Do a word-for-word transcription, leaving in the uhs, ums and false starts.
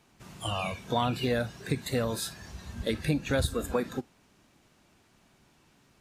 uh, blonde hair, pigtails, a pink dress with white polka.